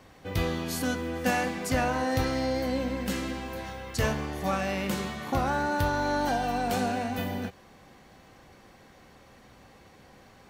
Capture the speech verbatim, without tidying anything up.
สุดแต่ใจจะไขว่คว้า